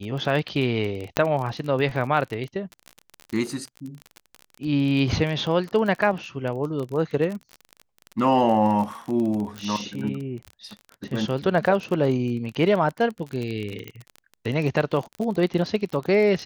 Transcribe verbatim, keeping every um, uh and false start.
y vos sabés que estamos haciendo viaje a Marte, ¿viste? Sí, sí, sí. Y se me soltó una cápsula, boludo, ¿podés creer? No, uh, no, Sí, te se me cuento. soltó una cápsula y me quería matar porque tenía que estar todos juntos, ¿viste? No sé qué toqué,